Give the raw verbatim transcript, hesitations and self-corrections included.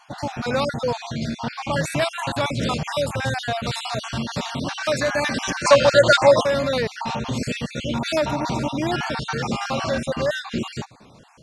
melhor do Marcelo, Jorge Matheus, né? Hoje é deve poder estar acompanhando aí. É muito bonito,